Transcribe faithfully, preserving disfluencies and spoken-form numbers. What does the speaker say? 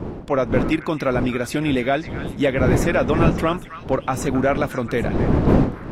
por advertir contra la migración ilegal y agradecer a Donald Trump por asegurar la frontera.